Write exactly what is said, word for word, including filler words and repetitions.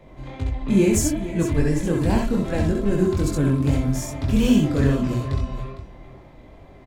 Y eso lo puedes lograr comprando productos colombianos. Cree en Colombia.